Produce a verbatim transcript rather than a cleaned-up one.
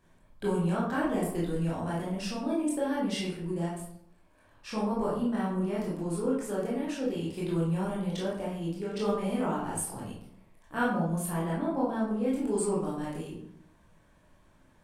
دنیا قبل از به دنیا آمدن شما نیز به همین شکل بوده است. شما با این مأموریت بزرگ زاده نشده اید که دنیا را نجات دهید یا جامعه را عوض کنید، اما مسلماً با مأموریتی بزرگ آمده اید.